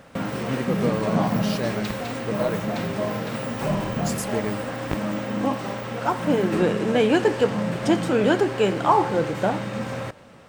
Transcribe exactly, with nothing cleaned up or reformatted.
Mi ricordo una scena in particolare che non si spiega. 어? 카페 왜? 내 여덟 개 제출 여덟 개 아홉 개가 됐다?